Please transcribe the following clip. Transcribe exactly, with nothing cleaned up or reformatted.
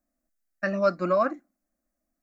هل هو الدولار؟